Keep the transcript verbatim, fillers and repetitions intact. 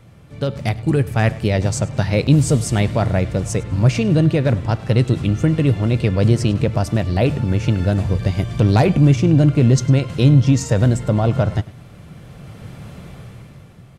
तब accurate fire किया जा सकता है इन सब स्नाइपर राइफल से। मशीन गन की अगर बात करें तो इन्फेंट्री होने के वजह से इनके पास में लाइट मशीन गन होते हैं, तो लाइट मशीन गन के लिस्ट में एन जी सेवन इस्तेमाल करते हैं।